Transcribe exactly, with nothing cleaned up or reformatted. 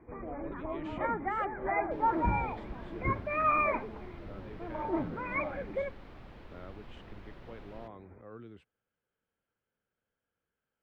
which can get quite long. Earlier this